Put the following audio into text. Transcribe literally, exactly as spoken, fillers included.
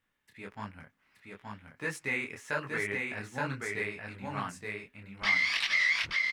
to be upon her. To be upon her. This day is celebrated, day as, is Women's celebrated Day as in Women's Day in Iran.